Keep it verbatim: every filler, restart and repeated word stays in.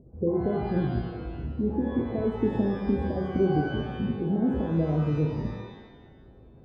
Pergunta cinco. E o que, quais que são os principais produtos, os mais famosos aqui?